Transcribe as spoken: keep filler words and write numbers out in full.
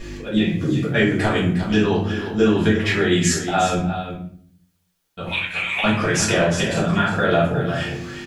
you know, overcoming little little victories, um, micro scale to the macro level.